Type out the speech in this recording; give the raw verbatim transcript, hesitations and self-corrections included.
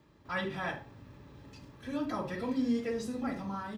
iPad เครื่องเก่าแกก็มีแกจะซื้อใหม่ทำไม